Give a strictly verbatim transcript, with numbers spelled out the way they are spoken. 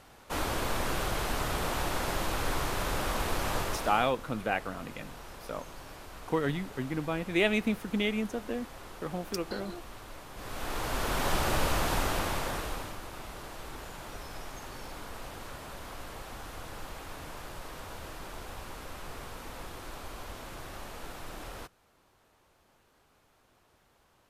Style comes back around again. So, Corey, are you are you gonna buy anything? Do they have anything for Canadians up there for home field apparel?